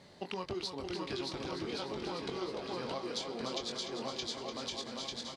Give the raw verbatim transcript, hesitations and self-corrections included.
Portons un peu ce qu'on appelle l'occasion de faire. On reviendra bien sûr au match, match, match, match, match.